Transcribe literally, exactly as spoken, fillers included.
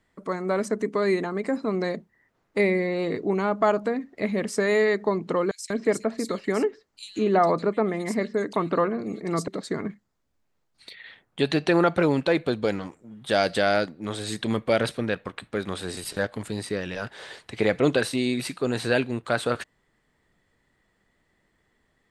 pueden dar ese tipo de dinámicas donde eh, una parte ejerce control en ciertas situaciones y la otra también ejerce control en, en otras situaciones. Yo te tengo una pregunta y pues bueno, ya, ya, no sé si tú me puedes responder porque pues no sé si sea confidencialidad. Te quería preguntar si, si conoces algún caso